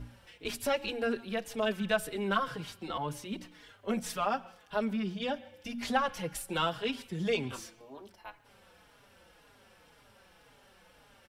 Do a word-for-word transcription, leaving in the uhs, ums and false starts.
Ich zeige Ihnen jetzt mal, wie das in Nachrichten aussieht. Und zwar haben wir hier die Klartextnachricht links. Am Montag.